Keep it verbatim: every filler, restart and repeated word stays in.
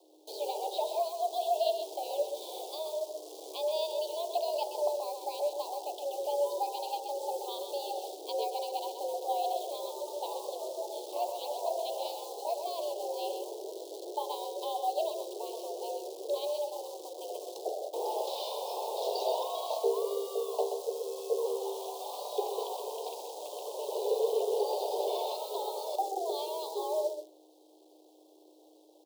You know, she'll probably leave soon. Um, and then we have to go get some of our friends that work at Canucans. We're going to get them some coffee, and they're going to get us an employee discount. So, I'm supposed to hang out. Work that evenly. But, um, oh, well, you don't have to buy something. I'm going to work on something now.